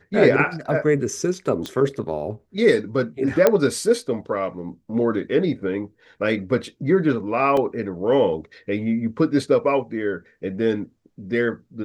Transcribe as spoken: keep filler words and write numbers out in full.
Yeah, I, upgrade I, the systems first of all. Yeah, but you know? That was a system problem more than anything. Like, but you're just loud and wrong, and you, you put this stuff out there, and then they're